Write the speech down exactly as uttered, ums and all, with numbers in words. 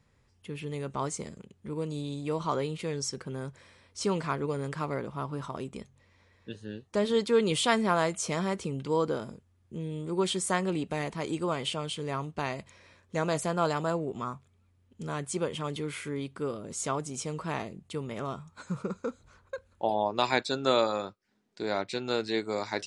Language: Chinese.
就是那个保险，如果你有好的 insurance， 可能信用卡如果能 cover 的话会好一点。嗯哼。但是就是你算下来钱还挺多的，嗯，如果是三个礼拜，它一个晚上是两百两百三到两百五嘛，那基本上就是一个小几千块就没了。哦，那还真的，对啊，真的这个还